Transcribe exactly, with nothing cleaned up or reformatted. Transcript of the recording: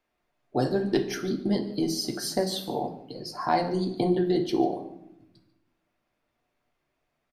Whether the treatment is successful is highly individual.